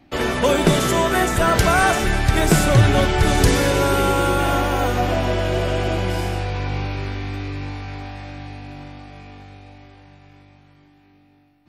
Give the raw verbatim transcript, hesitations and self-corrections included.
Hoy gozo de esa paz que solo tú me